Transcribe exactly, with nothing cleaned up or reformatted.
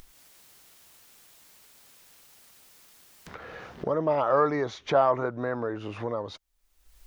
One of my earliest childhood memories was when I was